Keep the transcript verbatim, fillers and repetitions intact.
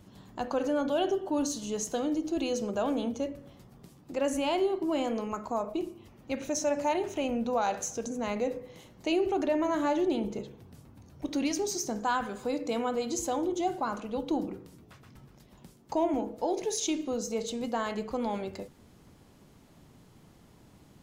A coordenadora do curso de Gestão de Turismo da Uninter, Graziele Bueno Macopi, e a professora Karen Frame Duarte Sturzenegger têm um programa na Rádio Uninter. O turismo sustentável foi o tema da edição do dia quatro de outubro. Como outros tipos de atividade econômica